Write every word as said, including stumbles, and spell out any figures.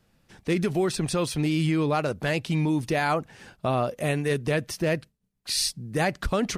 They divorced themselves from the E U. A lot of the banking moved out, uh, and that that that country